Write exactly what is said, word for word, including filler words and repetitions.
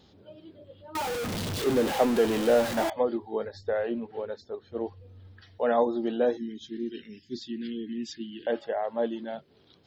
إن الحمد لله نحمده ونستعينه ونستغفره ونعوذ بالله من شرور أنفسنا ومن سيئات أعمالنا